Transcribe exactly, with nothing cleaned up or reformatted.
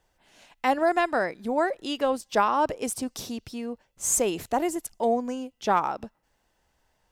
And remember, your ego's job is to keep you safe. That is its only job.